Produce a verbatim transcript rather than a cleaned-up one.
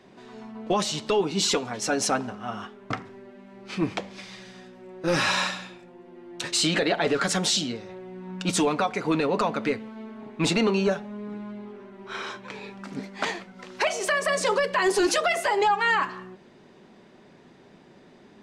我是都会去伤害珊珊啦啊！哼，唉，是伊甲你爱着较惨死的。伊自愿甲我结婚的，我敢有甲逼？毋是你问伊啊？迄是珊珊上过单纯，上过善良啊！